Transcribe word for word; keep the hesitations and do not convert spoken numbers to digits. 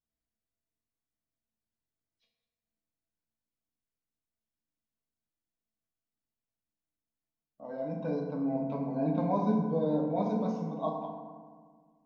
اه يعني انت انت م... انت م... يعني انت مواظب، مواظب بس متقطع.